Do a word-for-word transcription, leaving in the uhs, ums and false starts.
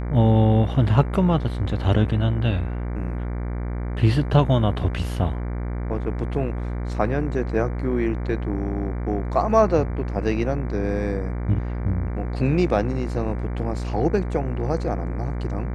어, 한 학교마다 진짜 다르긴 한데, 음. 비슷하거나 더 비싸. 맞아. 보통 사 년제 대학교일 때도 뭐 과마다 또 다르긴 한데 음, 음. 뭐 국립 아닌 이상은 보통 한 사, 오백 정도 하지 않았나? 학기당?